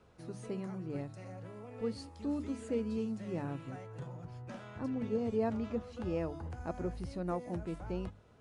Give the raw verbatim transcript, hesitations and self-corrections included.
sem a mulher, pois tudo seria inviável. A mulher é a amiga fiel, a profissional competente,